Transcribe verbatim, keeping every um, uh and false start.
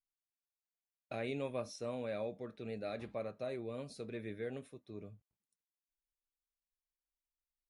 A inovação é a oportunidade para Taiwan sobreviver no futuro